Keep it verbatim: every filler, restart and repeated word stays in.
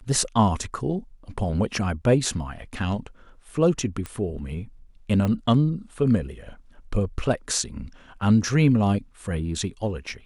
This article, upon which I base my account, floated before me in an unfamiliar, perplexing and dreamlike phraseology.